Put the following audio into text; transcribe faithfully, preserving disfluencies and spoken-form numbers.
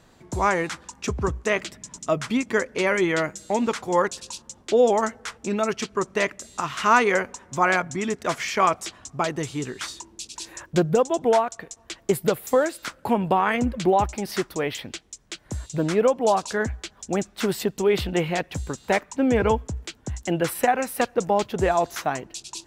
required to protect a bigger area on the court, or in order to protect a higher variability of shots by the hitters. The double block is the first combined blocking situation. The middle blocker went to a situation they had to protect the middle, and the setter set the ball to the outside.